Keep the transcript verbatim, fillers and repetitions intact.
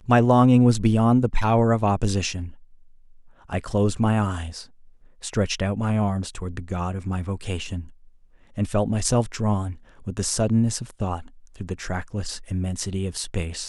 My longing was beyond the power of opposition. I closed my eyes, stretched out my arms toward the God of my vocation, and felt myself drawn with the suddenness of thought through the trackless immensity of space.